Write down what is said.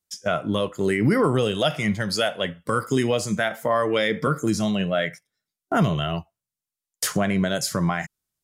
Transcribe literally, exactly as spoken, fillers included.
uh, locally. We were really lucky in terms of that. Like Berkeley wasn't that far away. Berkeley's only like, I don't know, twenty minutes from my